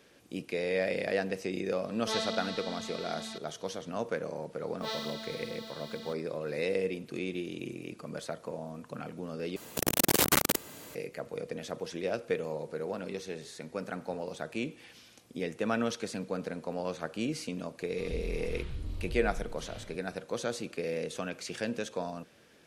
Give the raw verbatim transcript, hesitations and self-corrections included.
y que hayan decidido, no sé exactamente cómo han sido las, las cosas, ¿no? Pero, pero bueno, por lo que por lo que he podido leer, intuir y conversar con, con alguno de ellos, eh, que ha podido tener esa posibilidad, pero, pero bueno, ellos se, se encuentran cómodos aquí, y el tema no es que se encuentren cómodos aquí, sino que, que quieren hacer cosas, que quieren hacer cosas y que son exigentes con,